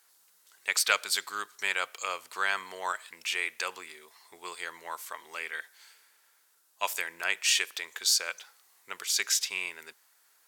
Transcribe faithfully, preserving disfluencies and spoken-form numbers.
Next up is a group made up of Graham Moore and J W, who we'll hear more from later, off their Night Shifting cassette, number sixteen in the